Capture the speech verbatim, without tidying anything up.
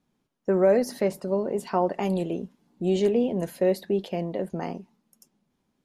The Rose Festival is held annually, usually in the first weekend of May.